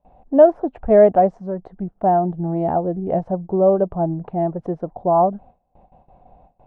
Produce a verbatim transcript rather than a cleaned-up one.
No such paradises are to be found in reality as have glowed upon the canvases of Claude.